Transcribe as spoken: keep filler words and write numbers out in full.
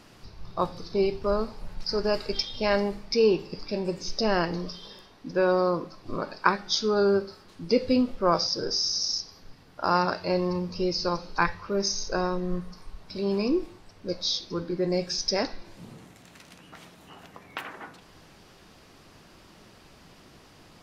of the paper so that it can take, it can withstand the actual dipping process uh, in case of aqueous um, cleaning, which would be the next step.